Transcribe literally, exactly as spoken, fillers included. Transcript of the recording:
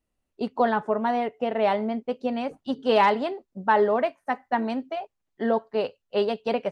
y con la forma de que realmente quién es y que alguien valore exactamente lo que ella quiere que